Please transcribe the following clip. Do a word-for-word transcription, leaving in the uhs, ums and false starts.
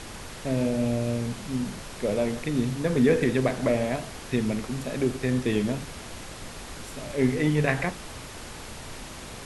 Ờ, gọi là cái gì, nếu mà giới thiệu cho bạn bè á, thì mình cũng sẽ được thêm tiền á. Ừ, y như đa cấp.